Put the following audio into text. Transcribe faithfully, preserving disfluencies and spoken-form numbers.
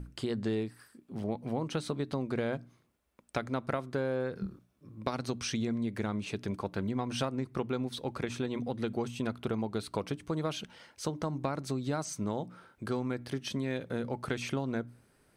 kiedy włączę sobie tą grę, tak naprawdę bardzo przyjemnie gra mi się tym kotem. Nie mam żadnych problemów z określeniem odległości, na które mogę skoczyć, ponieważ są tam bardzo jasno, geometrycznie określone